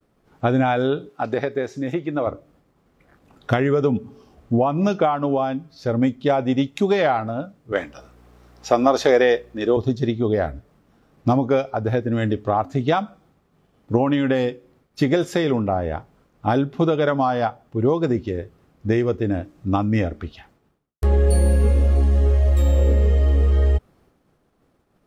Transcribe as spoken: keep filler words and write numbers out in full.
അതിനാൽ അദ്ദേഹത്തെ സ്നേഹിക്കുന്നവർ കഴിവതും വന്നു കാണുവാൻ ശ്രമിക്കാതിരിക്കുകയാണ് വേണ്ടത്. സന്ദർശകരെ നിരോധിച്ചിരിക്കുകയാണ്. നമുക്ക് അദ്ദേഹത്തിന് വേണ്ടി പ്രാർത്ഥിക്കാം. റോണിയുടെ ചികിത്സയിലുണ്ടായ അത്ഭുതകരമായ പുരോഗതിക്ക് ദൈവത്തിന് നന്ദി അർപ്പിക്കാം.